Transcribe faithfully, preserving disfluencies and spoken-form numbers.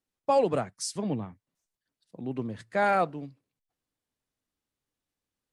Paulo Brax, vamos lá. Falou do mercado.